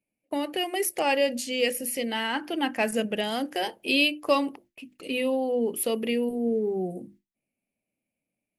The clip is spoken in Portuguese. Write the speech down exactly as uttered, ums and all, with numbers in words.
Conta uma história de assassinato na Casa Branca e, com, e o, sobre o,